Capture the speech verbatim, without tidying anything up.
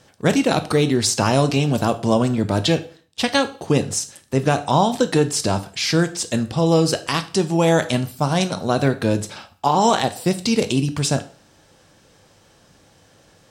Ready to upgrade your style game without blowing your budget? Check out Quince. They've got all the good stuff, shirts and polos, activewear, and fine leather goods, all at fifty to eighty percent.